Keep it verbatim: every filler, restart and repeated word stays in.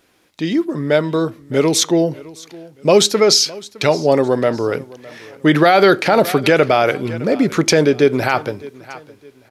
Do you remember middle school? Most of us don't want to remember it. We'd rather kind of forget about it and maybe pretend it didn't happen.